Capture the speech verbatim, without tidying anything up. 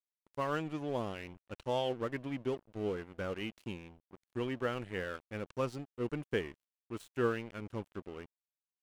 Far into the line, a tall, ruggedly built boy of about eighteen, with curly brown hair and a pleasant, open face, was stirring uncomfortably.